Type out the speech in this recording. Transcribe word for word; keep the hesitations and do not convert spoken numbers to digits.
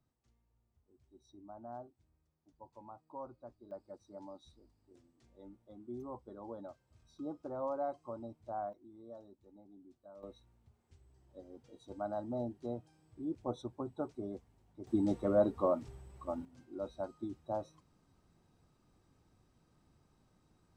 este, semanal, un poco más corta que la que hacíamos este, en, en vivo, pero bueno, siempre ahora con esta idea de tener invitados eh, semanalmente, y por supuesto que, que tiene que ver con, con los artistas